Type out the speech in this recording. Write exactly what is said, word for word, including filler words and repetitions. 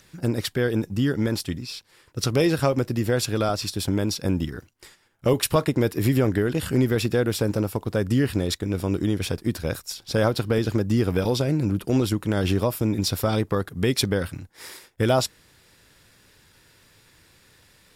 een expert in dier-mensstudies, dat zich bezighoudt met de diverse relaties tussen mens en dier. Ook sprak ik met Vivian Geurlich, universitair docent aan de faculteit Diergeneeskunde van de Universiteit Utrecht. Zij houdt zich bezig met dierenwelzijn en doet onderzoek naar giraffen in safaripark Beekse Bergen. Helaas